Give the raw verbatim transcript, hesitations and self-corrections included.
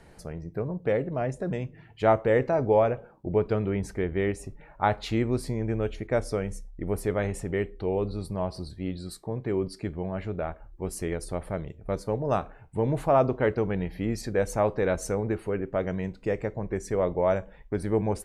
Então não perde mais também. Já aperta agora o botão do inscrever-se, ativa o sininho de notificações e você vai receber todos os nossos vídeos, os conteúdos que vão ajudar você e a sua família. Mas vamos lá, vamos falar do cartão benefício, dessa alteração de folha de pagamento que é que aconteceu agora. Inclusive eu mostrei